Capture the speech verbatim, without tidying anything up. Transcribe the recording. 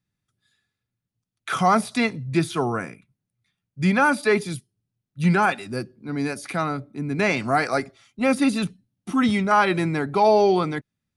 constant disarray. The United States is united. That I mean, that's kind of in the name, right? Like the United States is pretty united in their goal and their